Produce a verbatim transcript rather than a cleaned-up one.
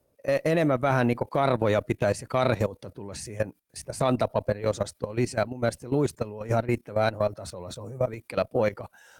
enemmän vähän niin kuin karvoja pitäisi ja karheutta tulla siihen sitä santapaperiosastoa lisää. Mun mielestä se luistelu on ihan riittävä N H L-tasolla, se on hyvä vikkelä poika,